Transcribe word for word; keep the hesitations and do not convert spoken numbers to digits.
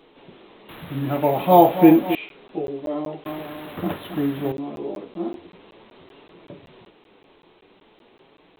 And you have our half inch ball valve, that screws on there like that.